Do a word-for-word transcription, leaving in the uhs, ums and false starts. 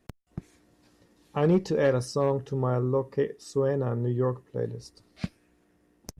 I need to add a song to my Lo Que Suena New York playlist.